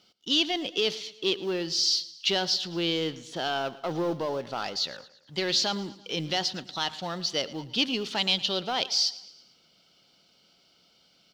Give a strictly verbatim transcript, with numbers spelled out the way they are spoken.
even if it was just with uh, a robo-advisor, there are some investment platforms that will give you financial advice.